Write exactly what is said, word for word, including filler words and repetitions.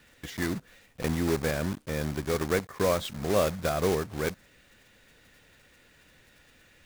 issue and U of M, and to go to red cross blood dot org. Red